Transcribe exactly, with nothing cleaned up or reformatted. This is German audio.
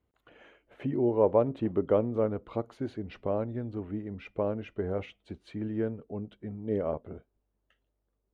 Fioravanti begann seine Praxis in Spanien sowie im spanisch beherrschten Sizilien und in Neapel.